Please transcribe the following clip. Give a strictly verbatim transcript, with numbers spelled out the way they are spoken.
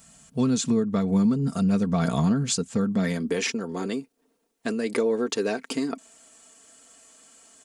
One is lured by women, another by honors, the third by ambition or money, and they go over to that camp.